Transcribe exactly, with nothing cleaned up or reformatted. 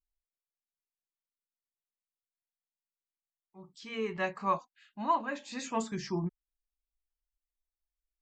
Ok, d'accord. Moi, en vrai, tu sais, je pense que je suis au